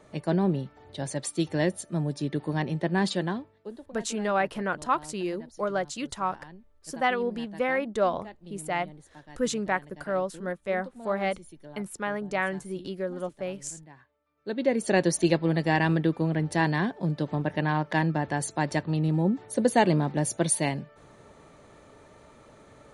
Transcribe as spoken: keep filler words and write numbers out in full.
ekonomi. Joseph Stiglitz memuji dukungan internasional untuk But you know I cannot talk to you or let you talk, so that it will be very dull, he said, pushing back the curls from her fair forehead and smiling down into the eager little face. Lebih dari seratus tiga puluh negara mendukung rencana untuk memperkenalkan batas pajak minimum sebesar lima belas persen.